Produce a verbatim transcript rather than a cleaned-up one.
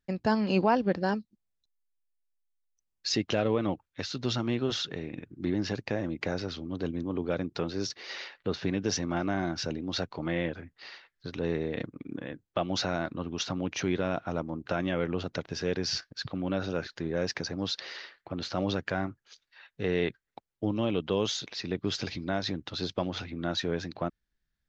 Tan igual, ¿verdad? Sí, claro, bueno, estos dos amigos eh, viven cerca de mi casa, somos del mismo lugar, entonces los fines de semana salimos a comer, pues, le- eh, vamos a, nos gusta mucho ir a, a la montaña a ver los atardeceres, es como una de las actividades que hacemos cuando estamos acá. Eh, Uno de los dos sí le gusta el gimnasio, entonces vamos al gimnasio de vez en cuando.